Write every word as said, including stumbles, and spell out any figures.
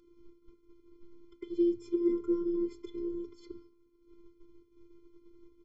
перейти на главную страницу.